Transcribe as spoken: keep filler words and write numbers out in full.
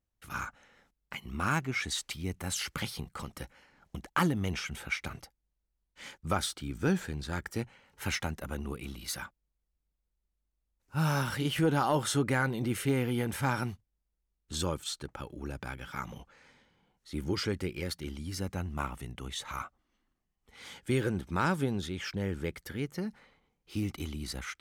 war ein magisches Tier, das sprechen konnte und alle Menschen verstand. Was die Wölfin sagte, verstand aber nur Elisa. »Ach, ich würde auch so gern in die Ferien fahren«, seufzte Paola Bergeramo. Sie wuschelte erst Elisa, dann Marvin durchs Haar. Während Marvin sich schnell wegdrehte, hielt Elisa still.